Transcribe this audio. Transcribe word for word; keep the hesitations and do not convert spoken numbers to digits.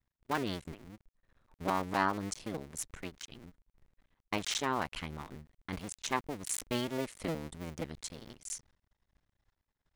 One evening, while Rowland Hill was preaching, a shower came on, and his chapel was speedily filled with devotees.